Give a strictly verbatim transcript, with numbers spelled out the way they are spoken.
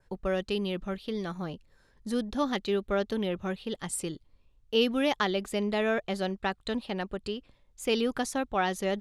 ওপৰতেই নিৰ্ভৰশীল নহয়, যুদ্ধ হাতীৰ ওপৰতো নিৰ্ভৰশীল আছিল, এইবোৰে আলেকজেণ্ডাৰৰ এজন প্ৰাক্তন সেনাপতি চেলিউকাছৰ পৰাজয়ত